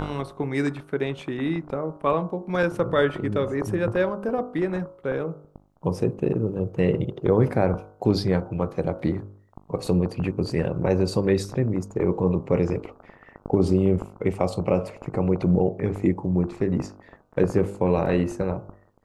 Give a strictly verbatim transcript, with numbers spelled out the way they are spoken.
umas comidas diferentes aí e tal. Fala um pouco mais dessa parte aqui, Sim, talvez seja sim. até uma terapia, né, pra ela. Com certeza, né? Tem... Eu encaro cozinhar como uma terapia. Gosto muito de cozinhar, mas eu sou meio extremista. Eu, quando, por exemplo, cozinho e faço um prato que fica muito bom, eu fico muito feliz. Mas se eu for lá e, sei lá.